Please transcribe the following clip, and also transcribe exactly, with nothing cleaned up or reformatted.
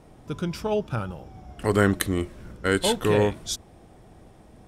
The control panel. Odemknij. Ečko. Okay.